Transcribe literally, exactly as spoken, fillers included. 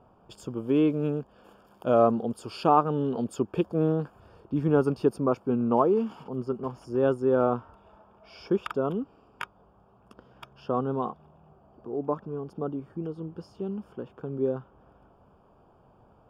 sich zu bewegen, ähm, um zu scharren, um zu picken. Die Hühner sind hier zum Beispiel neu und sind noch sehr, sehr schüchtern. Schauen wir mal, beobachten wir uns mal die Hühner so ein bisschen. Vielleicht können wir